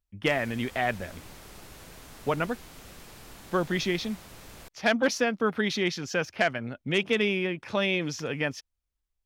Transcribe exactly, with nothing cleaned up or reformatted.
again, and you add them. What number for appreciation? ten percent for appreciation, says Kevin. Make any claims against